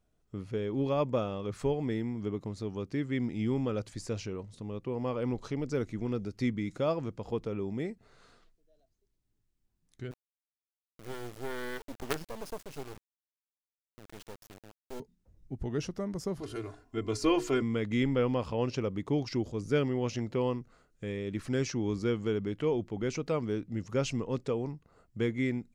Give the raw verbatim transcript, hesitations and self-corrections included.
והוא ראה ברפורמים ובקונסרבטיבים איום על התפיסה שלו. זאת אומרת, הוא אמר, הם לוקחים את זה לכיוון הדתי בעיקר ופחות הלאומי. כן. והוא פוגש אותם בסוף שלו. הוא פוגש אותם בסוף שלו. ובסוף הם מגיעים ביום האחרון של הביקור, כשהוא חוזר מוושינגטון, לפני שהוא עוזב לביתו, הוא פוגש אותם, ומפגש מאוד טעון. בגין